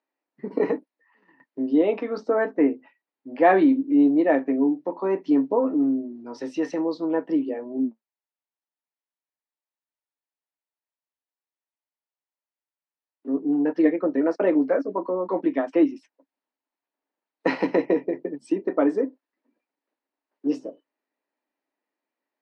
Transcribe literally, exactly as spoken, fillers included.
Bien, qué gusto verte. Gaby, y mira, tengo un poco de tiempo. mm, No sé si hacemos una trivia. un- una trivia que contiene unas preguntas un poco complicadas. ¿Qué dices? ¿Sí? ¿Te parece? Listo.